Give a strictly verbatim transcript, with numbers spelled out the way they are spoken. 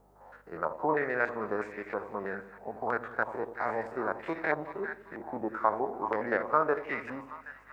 Et ben pour les ménages modestes et classes moyennes, on pourrait tout à fait avancer la totalité du coût des travaux. Aujourd'hui, il y a plein d'aides qui existent